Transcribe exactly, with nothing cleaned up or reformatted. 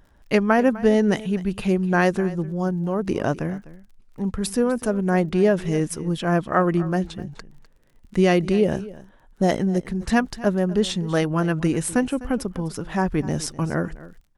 It might have been that he became neither the one nor the other, in pursuance of an idea of his which I have already mentioned, the idea that in the contempt of ambition lay one of the essential principles of happiness on earth.